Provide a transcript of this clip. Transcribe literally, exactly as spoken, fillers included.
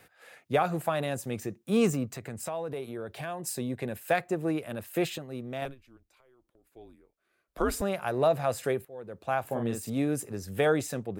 Yahoo Finance makes it easy to consolidate your accounts so you can effectively and efficiently manage your entire portfolio. Personally, I love how straightforward their platform is to use. It is very simple to